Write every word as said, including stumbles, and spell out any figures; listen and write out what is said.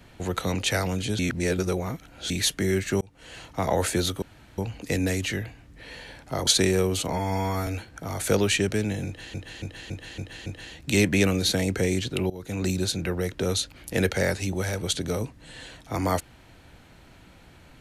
overcome challenges, be otherwise, be spiritual uh, or physical in nature. Ourselves on uh, fellowshipping and, and, and, and get, being on the same page. The Lord can lead us and direct us in the path He will have us to go. Um, our